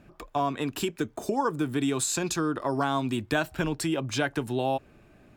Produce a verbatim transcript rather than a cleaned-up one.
um, and keep the core of the video centered around the death penalty, objective law,